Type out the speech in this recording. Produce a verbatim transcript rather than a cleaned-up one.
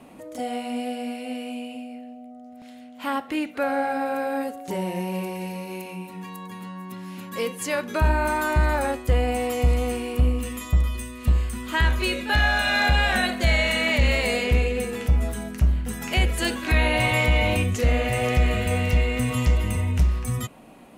Happy birthday, it's your birthday. Happy birthday, it's a great day.